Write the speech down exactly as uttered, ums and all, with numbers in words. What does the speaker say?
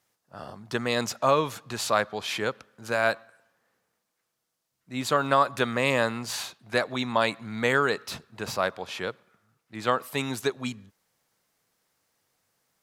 um, demands of discipleship, that these are not demands that we might merit discipleship. These aren't things that we